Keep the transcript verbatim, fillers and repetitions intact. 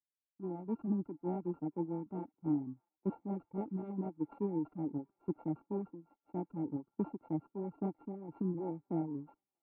You're listening to Braggers at the War dot com. It was part nine of the series titled Success Forces, subtitled The Successful Self-Saracen War Failures.